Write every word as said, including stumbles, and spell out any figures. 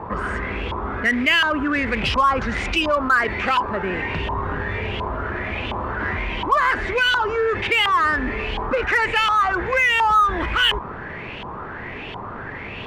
And now you even try to steal my property. Rest while you can, because I will hunt